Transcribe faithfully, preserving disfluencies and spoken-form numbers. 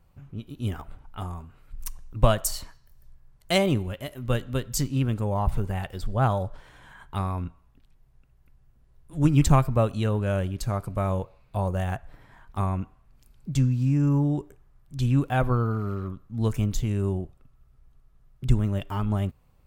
you, you know, um, but anyway, but but to even go off of that as well, um, when you talk about yoga, you talk about all that. Um, do you do you ever look into doing like online